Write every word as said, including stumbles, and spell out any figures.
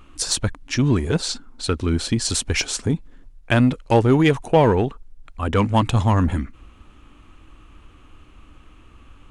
"Suspect Julius?" said Lucy suspiciously, "and although we have quarrelled, I don't want to harm him."